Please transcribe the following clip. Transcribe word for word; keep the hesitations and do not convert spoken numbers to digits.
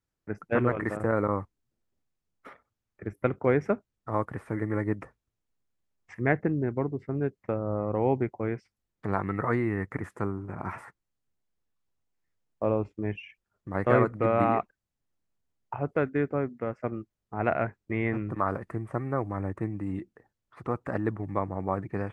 كريستال بستخدم ولا؟ كريستال اه. كريستال كويسة. اه كريستال جميلة جدا. سمعت ان برضو سمنة آه، روابي كويسة. لا من رأيي كريستال أحسن. خلاص ماشي. بعد كده طيب بتجيب آه، دقيق. احط قد ايه طيب سمنة؟ معلقة حط اتنين؟ معلقتين سمنة ومعلقتين دقيق، وتقعد تقلبهم بقى مع بعض كده